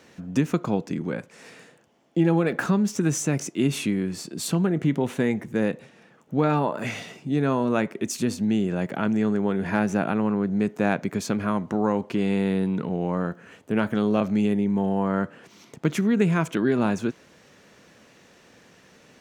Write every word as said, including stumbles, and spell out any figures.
difficulty with. You know, when it comes to the sex issues, so many people think that, well, you know, like, it's just me. Like, I'm the only one who has that. I don't want to admit that because somehow I'm broken or they're not going to love me anymore. But you really have to realize that